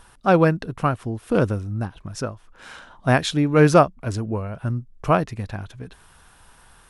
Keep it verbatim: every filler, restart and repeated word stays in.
I went a trifle further than that myself. I actually rose up, as it were, and tried to get out of it.